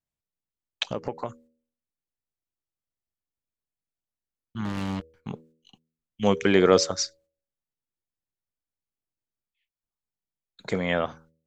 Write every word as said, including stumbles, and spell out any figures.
Ah, pourquoi? Mm, muy peligrosas. Qué miedo.